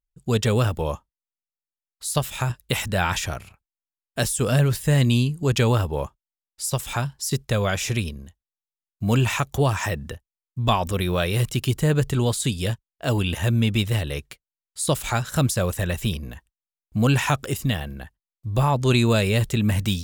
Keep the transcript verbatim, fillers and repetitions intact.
وجوابه. صفحة إحدى عشر. السؤال الثاني وجوابه. صفحة ستة وعشرين. ملحق واحد. بعض روايات كتابة الوصية أو الهم بذلك. صفحة خمسة وثلاثين. ملحق اثنان. بعض روايات المهدي